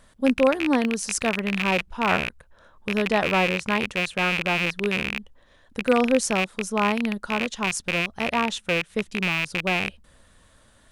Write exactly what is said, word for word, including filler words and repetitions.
When Thornton Lyne was discovered in Hyde Park, with Odette Rider's nightdress round about his wound, the girl herself was lying in a cottage hospital at Ashford, fifty miles away.